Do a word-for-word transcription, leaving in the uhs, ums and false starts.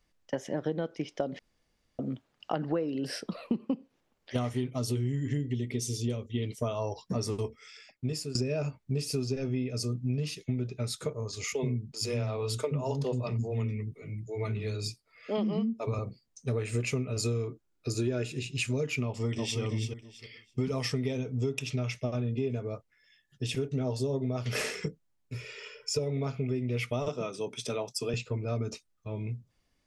das erinnert dich dann an, an Wales. Ja, also hü hügelig ist es hier auf jeden Fall auch. Also nicht so sehr, nicht so sehr wie, also nicht unbedingt, also schon sehr, aber es kommt auch drauf an, wo man, wo man hier ist. Mhm. Aber, aber ich würde schon, also, also ja, ich, ich, ich wollte schon auch wirklich, auch wirklich, ähm, wirklich würde auch schon gerne wirklich nach Spanien gehen, aber ich würde mir auch Sorgen machen, Sorgen machen wegen der Sprache, also ob ich dann auch zurechtkomme damit. Um,